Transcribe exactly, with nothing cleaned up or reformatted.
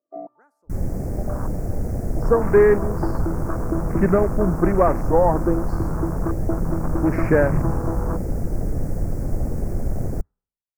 São deles que não cumpriu as ordens do chefe.